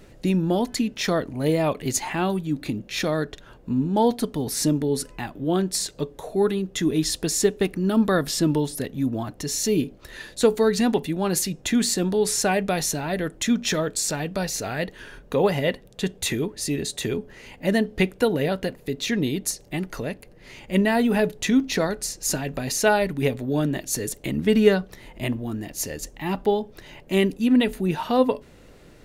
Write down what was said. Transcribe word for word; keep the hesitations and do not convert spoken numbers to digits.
The multi-chart layout is how you can chart multiple symbols at once according to a specific number of symbols that you want to see. So for example, if you want to see two symbols side by side or two charts side by side, go ahead to two, see this two, and then pick the layout that fits your needs and click. And now you have two charts side by side. We have one that says NVIDIA and one that says Apple. And even if we hover